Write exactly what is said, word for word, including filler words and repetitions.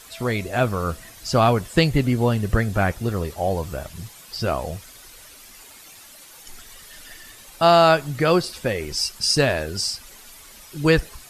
raid ever. So I would think they'd be willing to bring back literally all of them. So, uh, Ghostface says, with